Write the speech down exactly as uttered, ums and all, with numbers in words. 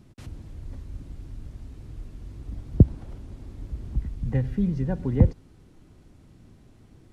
De fills i de pollets,